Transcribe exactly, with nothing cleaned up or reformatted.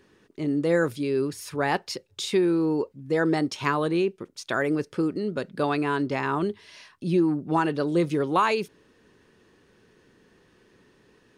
in their view, threat to their mentality, starting with Putin, but going on down. You wanted to live your life.